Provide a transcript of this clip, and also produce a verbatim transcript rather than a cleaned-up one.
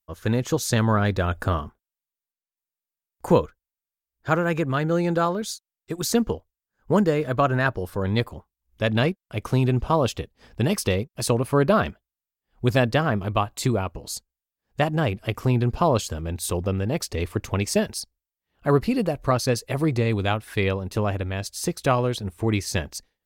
of financial samurai dot com. Quote, "How did I get my million dollars? It was simple. One day I bought an apple for a nickel. That night I cleaned and polished it. The next day I sold it for a dime. With that dime I bought two apples. That night I cleaned and polished them and sold them the next day for twenty cents. I repeated that process every day without fail until I had amassed six dollars and forty cents,